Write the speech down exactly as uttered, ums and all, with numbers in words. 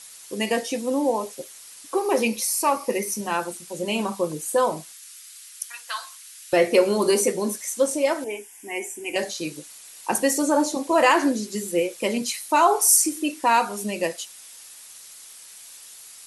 o negativo no outro. Como a gente só selecionava sem fazer nenhuma correção, então vai ter um ou dois segundos que você ia ver, né, esse negativo. As pessoas, elas tinham coragem de dizer que a gente falsificava os negativos.